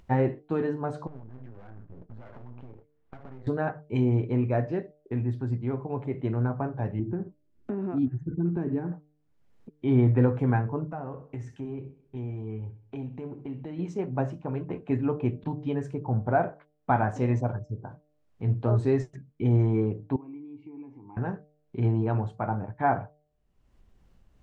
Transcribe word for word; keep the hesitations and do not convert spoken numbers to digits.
eh, tú eres más como un ayudante, o sea, como que aparece una, eh, el gadget, el dispositivo como que tiene una pantallita Ajá. y esa pantalla, eh, de lo que me han contado, es que eh, él te, él te dice básicamente qué es lo que tú tienes que comprar para hacer esa receta. O- Entonces, eh, tú al inicio de la semana, eh, digamos, para mercar.